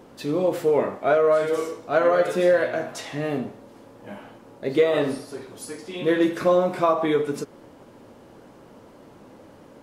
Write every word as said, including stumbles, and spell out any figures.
two oh four. I arrived. Two, I arrived here at ten. Yeah. Again, so sixteen. Nearly clone copy of the. T